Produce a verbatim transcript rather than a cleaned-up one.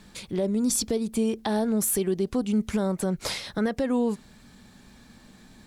La municipalité a annoncé le dépôt d'une plainte. Un appel au